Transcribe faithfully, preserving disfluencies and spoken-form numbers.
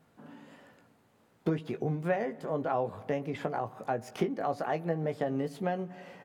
Durch die Umwelt und auch, denke ich schon, auch als Kind aus eigenen Mechanismen